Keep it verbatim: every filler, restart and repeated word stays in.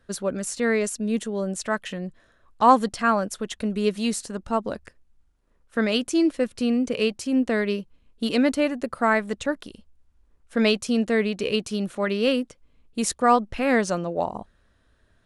was what mysterious mutual instruction, all the talents which can be of use to the public. From eighteen fifteen to eighteen thirty, he imitated the cry of the turkey. From eighteen thirty to eighteen forty-eight, he scrawled pears on the wall.